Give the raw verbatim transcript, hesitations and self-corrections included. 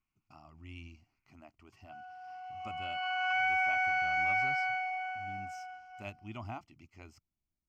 uh, reconnect with him. But the the fact that God loves us means that we don't have to, because